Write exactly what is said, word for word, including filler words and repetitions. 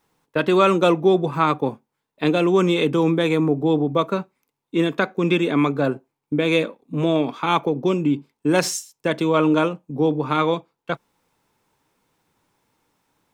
Tatiwal ngal goobu haako e ngal woni e dow mbege mo goobu baka ina takkundiri e maggal mbege mo haako gondi les tatiwal ngal goobu haako